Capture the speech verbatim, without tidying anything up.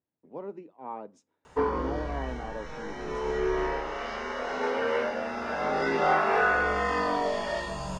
What are the odds Nolan Arenado finishes?